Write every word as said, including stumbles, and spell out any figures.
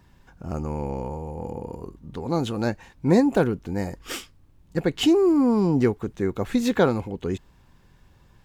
あのー、どうなんでしょうね。メンタルってね、やっぱり筋力っていうかフィジカルの方と一